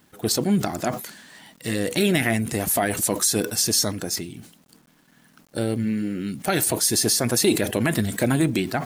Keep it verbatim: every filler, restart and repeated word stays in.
questa puntata eh, è inerente a Firefox sessantasei. Um, Firefox sessantasei, che attualmente è nel canale beta,